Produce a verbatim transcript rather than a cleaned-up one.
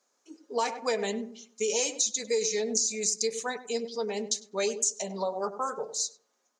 Like women, the age divisions use different implement weights and lower hurdles.